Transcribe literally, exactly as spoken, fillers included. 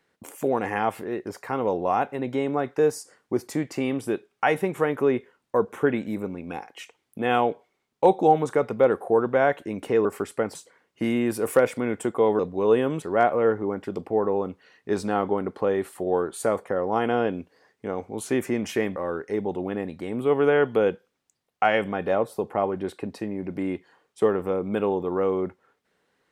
four and a half is kind of a lot in a game like this with two teams that I think, frankly, are pretty evenly matched. Now, Oklahoma's got the better quarterback in Caleb Spencer. He's a freshman who took over Williams, a Rattler who entered the portal and is now going to play for South Carolina. And, you know, we'll see if he and Shane are able to win any games over there, but I have my doubts. They'll probably just continue to be sort of a middle-of-the-road.